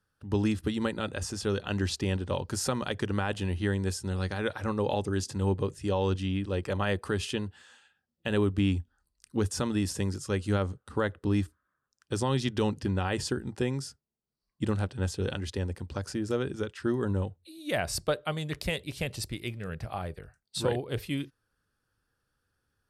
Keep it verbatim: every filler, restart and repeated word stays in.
belief, but you might not necessarily understand it all. Because some, I could imagine, are hearing this and they're like, I don't, I don't know all there is to know about theology. Like, am I a Christian? And it would be, with some of these things, it's like you have correct belief. As long as you don't deny certain things, you don't have to necessarily understand the complexities of it. Is that true or no? Yes, but I mean, there can't you can't just be ignorant either. So right. if you